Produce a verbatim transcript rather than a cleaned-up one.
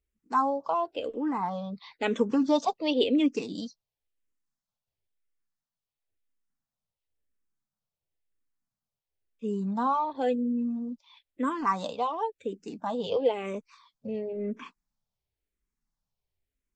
đâu có kiểu là làm thuộc vô danh sách nguy hiểm như chị. Thì nó hơi nó là vậy đó, thì chị phải hiểu là ừm,